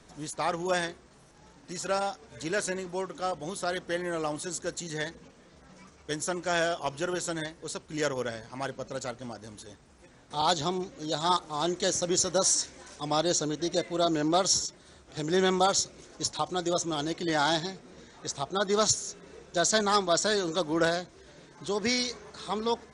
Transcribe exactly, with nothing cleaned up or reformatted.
विस्तार हुआ है। तीसरा, जिला सैनिक बोर्ड का बहुत सारे पेन एंड अलाउंसेस का चीज़ है, पेंशन का है, ऑब्जर्वेशन है, वो सब क्लियर हो रहा है हमारे पत्राचार के माध्यम से। आज हम यहाँ आन के सभी सदस्य, हमारे समिति के पूरा मेंबर्स, फैमिली मेंबर्स स्थापना दिवस मनाने के लिए आए हैं। स्थापना दिवस जैसे नाम वैसे उनका गुण है। जो भी हम लोग